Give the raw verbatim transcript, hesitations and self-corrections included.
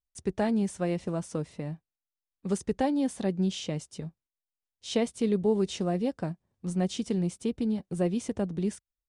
Воспитание – своя философия. Воспитание сродни счастью. Счастье любого человека в значительной степени зависит от близких.